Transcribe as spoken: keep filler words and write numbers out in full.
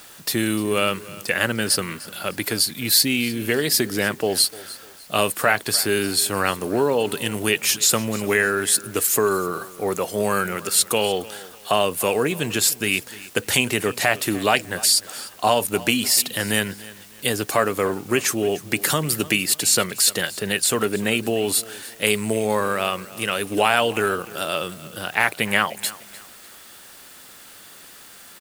to um, to animism uh, because you see various examples of practices around the world in which someone wears the fur or the horn or the skull of, or even just the, the painted or tattoo likeness of the beast, and then as a part of a ritual becomes the beast to some extent, and it sort of enables a more, um, you know, a wilder uh, uh, acting out.